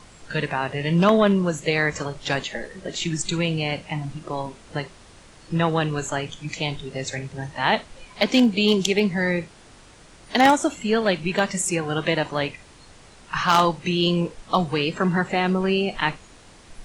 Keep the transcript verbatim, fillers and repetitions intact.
good about it, and no one was there to like judge her. Like she was doing it, and then people like no one was like, you can't do this or anything like that. I think being giving her, and I also feel like we got to see a little bit of like how being away from her family act,